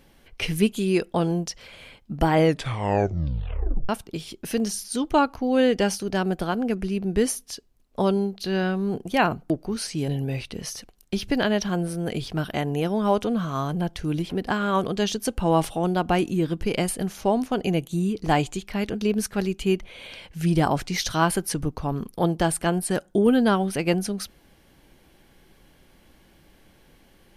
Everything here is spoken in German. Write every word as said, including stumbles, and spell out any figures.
Quickie und bald. Ich finde es super cool, dass du damit dran geblieben bist und ähm, ja, fokussieren möchtest. Ich bin Annette Hansen, ich mache Ernährung, Haut und Haar, natürlich mit A H A und unterstütze Powerfrauen dabei, ihre P S in Form von Energie, Leichtigkeit und Lebensqualität wieder auf die Straße zu bekommen. Und das Ganze ohne Nahrungsergänzungsmittel